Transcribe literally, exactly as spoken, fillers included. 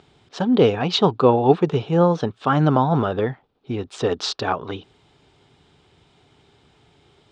"Someday I shall go over the hills and find them all, Mother," he had said stoutly.